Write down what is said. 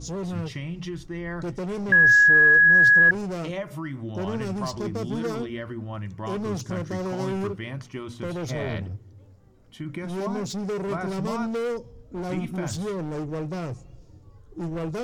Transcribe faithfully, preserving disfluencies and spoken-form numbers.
some changes there. Que tenemos eh, nuestra vida. Everyone, and probably literally everyone in Broncos country, calling for Vance Joseph's head. To guess what? Last month, la inclusión, la igualdad. Igualdad